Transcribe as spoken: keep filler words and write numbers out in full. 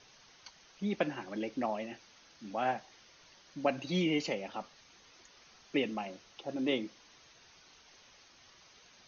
ที่ปัญหามันเล็กน้อยนะผมว่าวันที่เฉยๆครับเปลี่ยนใหม่แค่นั้นเอง